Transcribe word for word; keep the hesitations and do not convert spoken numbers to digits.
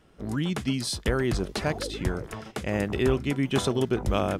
read these areas of text here, and it'll give you just a little bit uh,